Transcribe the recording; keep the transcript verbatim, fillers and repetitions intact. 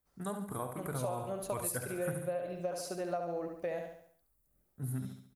Non proprio, Non so, però non so forse. descrivere il, ver- il verso della volpe. Mhm.